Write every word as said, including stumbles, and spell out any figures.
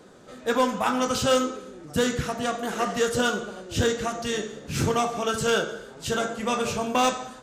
এবং বাংলাদেশের যেই খাতে আপনি হাত দিয়েছেন সেই খাতটি সোনা ফলেছে, সেটা কিভাবে সম্ভব?